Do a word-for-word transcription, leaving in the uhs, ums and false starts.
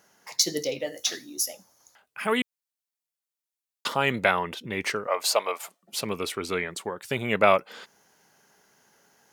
to the data that you're using. How are you time-bound nature of some of some of this resilience work? Thinking about